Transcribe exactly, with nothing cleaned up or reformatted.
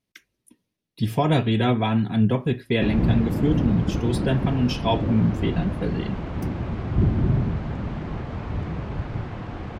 Die Vorderräder waren an Doppelquerlenkern geführt und mit Stoßdämpfern und Schraubfedern versehen.